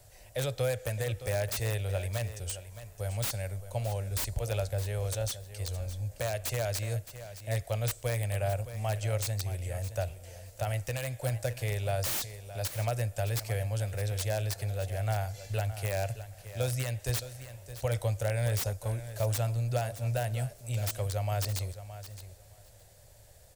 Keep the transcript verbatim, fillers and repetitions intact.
Eso todo depende del pH de los alimentos. Podemos tener como los tipos de las gaseosas, que son un pH ácido, en el cual nos puede generar mayor sensibilidad dental. También tener en cuenta que las, las cremas dentales que vemos en redes sociales, que nos ayudan a blanquear los dientes, por el contrario nos están causando un daño y nos causa más sensibilidad.